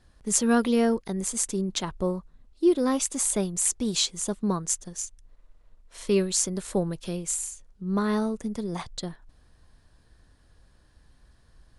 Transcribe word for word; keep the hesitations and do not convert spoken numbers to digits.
The Seraglio and the Sistine Chapel utilized the same species of monsters, fierce in the former case, mild in the latter.